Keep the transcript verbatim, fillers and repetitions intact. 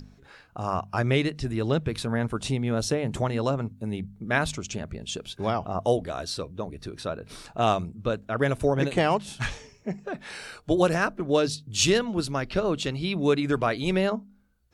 Uh, I made it to the Olympics and ran for Team U S A in twenty eleven in the Masters Championships. Wow. Uh, old guys, so don't get too excited. Um, but I ran a four-minute. It counts. But what happened was Jim was my coach, and he would either by email